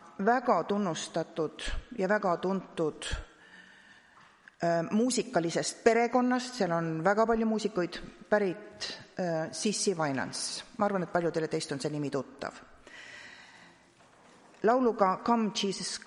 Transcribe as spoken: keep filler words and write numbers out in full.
väga tunnustatud ja väga tuntud äh, muusikalisest perekonnast, seal on väga palju muusikuid pärit äh, Sissi Winans. Ma arvan, et paljudele teist on see nimi tuttav. Lauluga Come Jesus